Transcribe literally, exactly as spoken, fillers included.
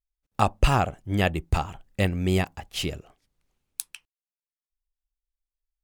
Apar nyadi par en mia achiel.